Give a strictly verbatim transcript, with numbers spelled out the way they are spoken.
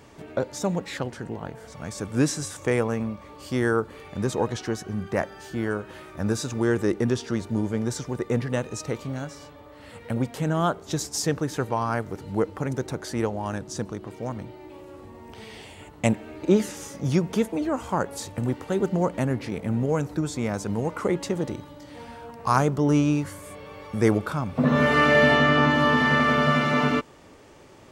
a somewhat sheltered life. And I said, this is failing here, and this orchestra is in debt here, and this is where the industry is moving, this is where the internet is taking us. And we cannot just simply survive with putting the tuxedo on and simply performing. And if you give me your hearts and we play with more energy and more enthusiasm, more creativity, I believe they will come.